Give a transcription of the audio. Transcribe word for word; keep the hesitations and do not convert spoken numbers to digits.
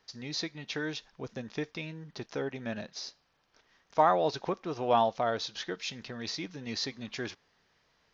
new signatures within fifteen to thirty minutes. Firewalls equipped with a Wildfire subscription can receive the new signatures